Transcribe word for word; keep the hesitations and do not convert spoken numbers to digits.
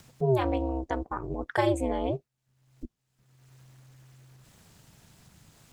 Nhà mình tầm khoảng một cây gì đấy.